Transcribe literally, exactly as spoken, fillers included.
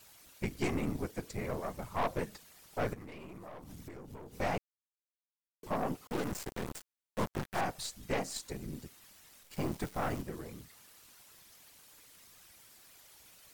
beginning with the tale of a hobbit by the name of Bilbo Baggins. Upon coincidence, or perhaps destined, came to find the ring.